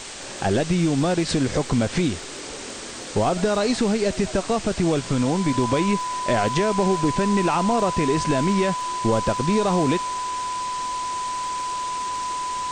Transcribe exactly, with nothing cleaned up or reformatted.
الذي يمارس الحكم فيه. وأبدى رئيس هيئة الثقافة والفنون بدبي إعجابه بفن العمارة الإسلامية وتقديره للتقدير